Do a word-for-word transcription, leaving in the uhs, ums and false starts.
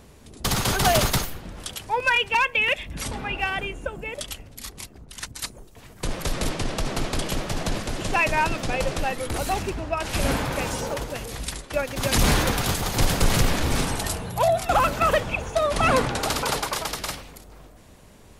Oh my god, dude! Oh my god, he's so good! This guy, I haven't played a player. I know people watching on this game so quick. Behind him, behind him. Oh my god, he's so low!